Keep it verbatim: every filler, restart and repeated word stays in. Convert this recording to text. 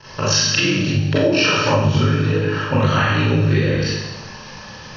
was gegen die Botschaft von Sünde und Reinigung wirkt.